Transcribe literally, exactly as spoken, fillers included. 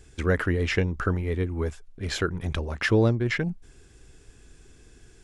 Is recreation permeated with a certain intellectual ambition?